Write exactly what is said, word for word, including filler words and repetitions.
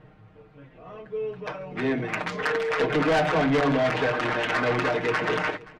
Yeah, man. Well, congrats on your longevity, man. I know we got to get to this.